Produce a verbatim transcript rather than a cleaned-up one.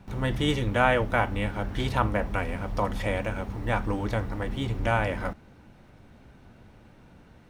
ทำไมพี่ถึงได้โอกาสนี้ครับพี่ทำแบบไหนครับตอนแคสนะครับผมอยากรู้จังทำไมพี่ถึงได้ครับ